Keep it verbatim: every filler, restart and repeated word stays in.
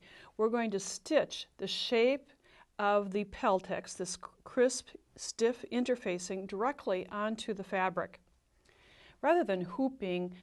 we're going to stitch the shape of the Peltex, this crisp, stiff interfacing, directly onto the fabric. Rather than hooping